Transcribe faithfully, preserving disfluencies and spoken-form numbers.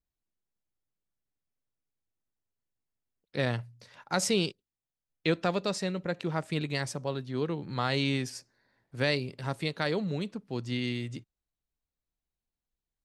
É. Assim, eu tava torcendo pra que o Rafinha ele ganhasse a bola de ouro, mas, véi, Rafinha caiu muito, pô, de, de-